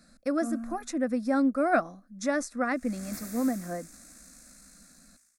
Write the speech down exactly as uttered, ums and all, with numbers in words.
It was a portrait of a young girl, just ripening into womanhood.